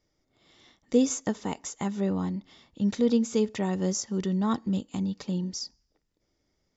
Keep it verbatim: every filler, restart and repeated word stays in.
This affects everyone, including safe drivers who do not make any claims.